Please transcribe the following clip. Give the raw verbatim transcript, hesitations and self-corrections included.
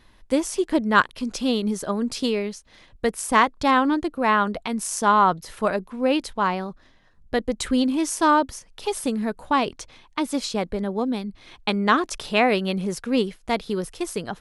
This he could not contain his own tears, but sat down on the ground and sobbed for a great while, but between his sobs kissing her quite as if she had been a woman, and not caring in his grief that he was kissing a